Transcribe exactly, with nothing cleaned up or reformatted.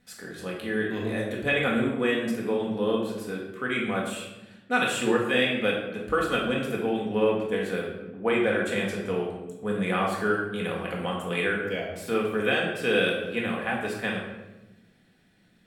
Oscars. Like you're and depending on who wins the Golden Globes, it's a pretty much not a sure thing, but the person that wins the Golden Globe, there's a way better chance that they'll win the Oscar, you know, like a month later. Yeah. So for them to, you know, have this kind of